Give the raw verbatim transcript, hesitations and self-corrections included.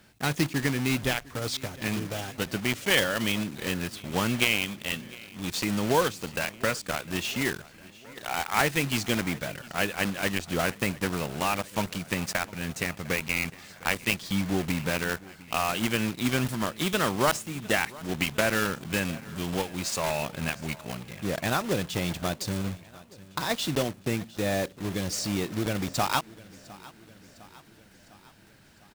I think you're going to need Dak Prescott to and, do that. But to be fair, I mean, and it's one game, and we've seen the worst of Dak Prescott this year. I, I think he's going to be better. I, I, I just do. I think there was a lot of funky things happening in the Tampa Bay game. I think he will be better. Uh, even even from a, even a rusty Dak will be better than the, what we saw in that Week One game. Yeah, and I'm going to change my tune. I actually don't think that we're going to see it. We're going to be talking.